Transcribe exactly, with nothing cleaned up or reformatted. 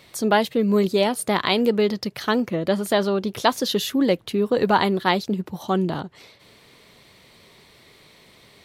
Zum Beispiel Molières Der eingebildete Kranke. Das ist ja so die klassische Schullektüre über einen reichen Hypochonder.